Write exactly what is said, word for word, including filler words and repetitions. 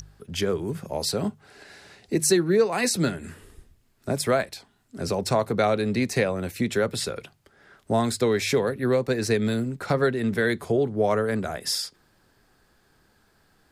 Jove also. It's a real ice moon. That's right, as I'll talk about in detail in a future episode. Long story short, Europa is a moon covered in very cold water and ice.